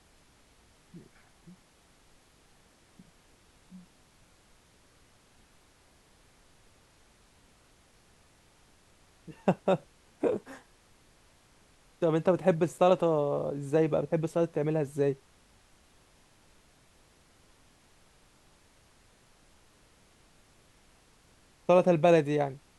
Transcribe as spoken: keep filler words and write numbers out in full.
طب انت بتحب السلطة ازاي بقى؟ بتحب السلطة تعملها ازاي؟ السلطة البلدي يعني.